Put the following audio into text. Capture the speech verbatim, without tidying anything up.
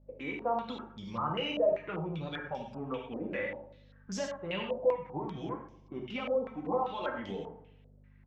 এই কামটো ইমানেই দায়িত্বহীনভাৱে সম্পূৰ্ণ কৰিলে যে তেওঁলোকৰ ভুলবোৰ এতিয়া মই শুধৰাব লাগিব।